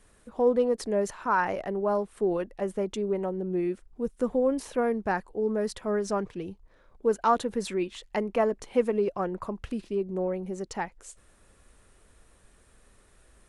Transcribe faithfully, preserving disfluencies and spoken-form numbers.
holding its nose high and well forward as they do when on the move, with the horns thrown back almost horizontally, was out of his reach and galloped heavily on, completely ignoring his attacks.